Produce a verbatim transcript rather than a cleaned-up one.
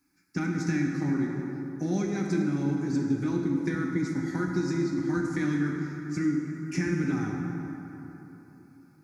To understand cardio, all you have to know is they're developing therapies for heart disease and heart failure through cannabidiol.